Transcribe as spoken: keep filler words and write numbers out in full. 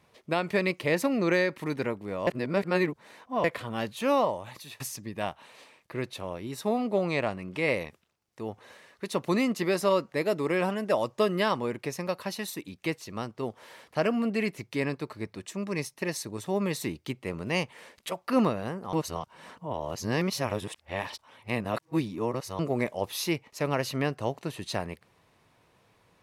남편이 계속 노래 부르더라고요. 내 말만으로 어, 강하죠? 해주셨습니다. 그렇죠. 이 소음공해라는 게 또 그렇죠. 본인 집에서 내가 노래를 하는데 어떻냐 뭐 이렇게 생각하실 수 있겠지만 또 다른 분들이 듣기에는 또 그게 또 충분히 스트레스고 소음일 수 있기 때문에 조금은 어서 어 선생님이 잘해주세요. 예, 나 우이 열어서 소음공해 없이 생활하시면 더욱더 좋지 않을까.